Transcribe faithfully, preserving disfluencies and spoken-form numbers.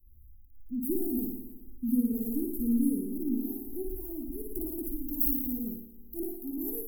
જોરદાર યુવરાજે ઠંડી ઓવરમાં એક આઉટની ત્રણ છક્કા ફટકાર્યા અને અમારી